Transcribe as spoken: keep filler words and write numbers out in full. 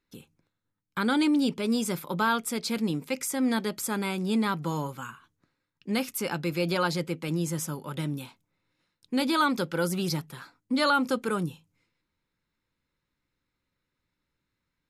Anonymní peníze v obálce černým fixem nadepsané Nina Boová. Nechci, aby věděla, že ty peníze jsou ode mě. Nedělám to pro zvířata, dělám to pro ni.